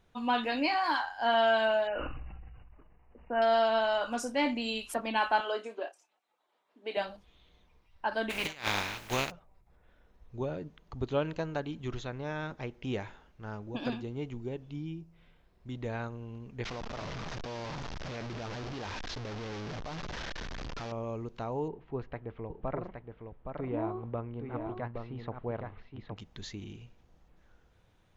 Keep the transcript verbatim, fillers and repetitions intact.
Magangnya, eee, se maksudnya di keminatan lo juga? Bidang atau di bidang Ya, gue gua kebetulan kan tadi jurusannya I T ya. Nah, gue mhm, kerjanya juga di bidang developer atau kayak bidang I T lah sebagai apa? Kalau lu tahu full stack developer, full stack developer tuh ya ngembangin tuh ya aplikasi ngembangin software aplikasi gitu, gitu sih.